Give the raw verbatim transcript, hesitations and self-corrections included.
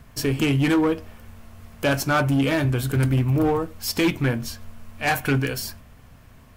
say, hey, you know what? That's not the end. There's going to be more statements after this.